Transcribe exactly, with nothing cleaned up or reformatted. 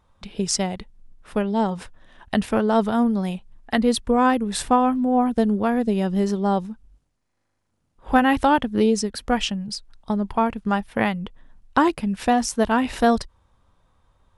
he said, for love, and for love only, and his bride was far more than worthy of his love. When I thought of these expressions on the part of my friend, I confess that I felt